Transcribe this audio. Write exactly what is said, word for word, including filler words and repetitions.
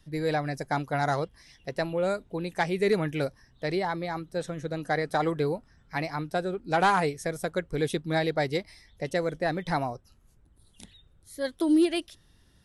दिवे लावण्याचं काम करणार आहोत। त्याच्यामुळं कोणी काही जरी म्हटलं तरी आम्ही आमचं संशोधन कार्य चालू ठेवू आणि आमचा जो लढा आहे सरसकट फेलोशिप मिळाली पाहिजे त्याच्यावरती आम्ही ठाम आहोत। सर तुम्ही देखील